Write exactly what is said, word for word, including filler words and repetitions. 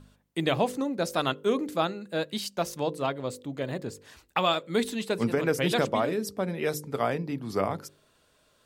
In der Hoffnung, dass dann, dann irgendwann äh, ich das Wort sage, was du gerne hättest. Aber möchtest du nicht, dass ich Und wenn das nicht dabei spiele? ist bei den ersten dreien, die du sagst?